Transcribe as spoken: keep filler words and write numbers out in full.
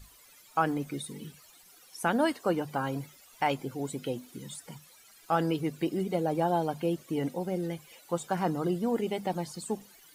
Anni kysyi. Sanoitko jotain? Äiti huusi keittiöstä. Anni hyppi yhdellä jalalla keittiön ovelle, koska hän oli juuri vetämässä suppia.